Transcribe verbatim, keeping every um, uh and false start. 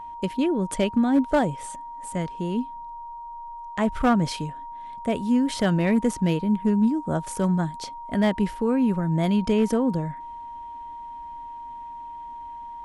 "If you will take my advice," said he, "I promise you that you shall marry this maiden whom you love so much, and that before you are many days older